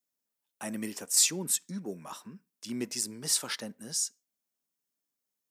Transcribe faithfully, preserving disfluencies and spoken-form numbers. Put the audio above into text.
eine Meditationsübung machen, die mit diesem Missverständnis